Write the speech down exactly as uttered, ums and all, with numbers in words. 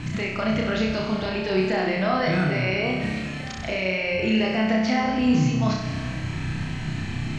de, con este proyecto junto a Lito Vitale, ¿no? De, claro. de, eh, y la canta Charlie, hicimos